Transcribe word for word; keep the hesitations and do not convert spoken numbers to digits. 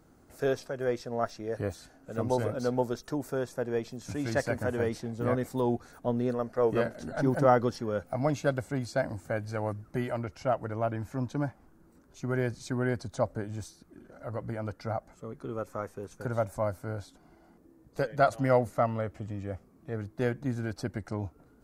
First Federation last year. Yes. And a, mother, and a mother's two First Federations, three, three second, second Federations, and yeah. only flew on the inland programme yeah. due and, to how good she were. And when she had the three second Feds, I was beat on the trap with a lad in front of me. She were here, she were here to top it, just I got beat on the trap. So it could have had five First Feds. Could have had five First. Th that's my old family of pigeons, yeah. They were, they, these are the typical